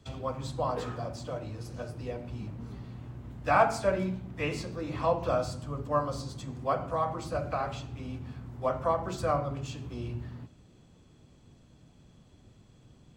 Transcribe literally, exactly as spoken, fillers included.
the one who sponsored that study as, as the M P. That study basically helped us to inform us as to what proper setback should be, what proper sound limit should be,